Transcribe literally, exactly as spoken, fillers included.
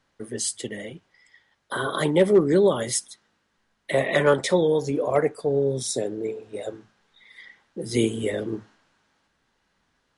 service today. Uh, I never realized, and until all the articles and the um, the um,